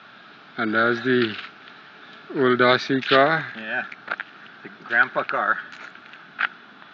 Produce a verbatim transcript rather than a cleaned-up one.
And there's the old R C car. Yeah, the grandpa car.